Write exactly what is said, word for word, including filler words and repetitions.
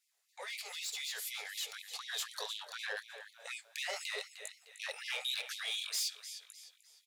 Or you can just use your fingers like players with closer letter, and you bend it at ninety degrees.